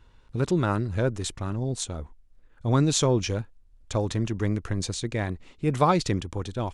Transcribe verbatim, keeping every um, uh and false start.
The little man heard this plan also, and when the soldier told him to bring the princess again, he advised him to put it off.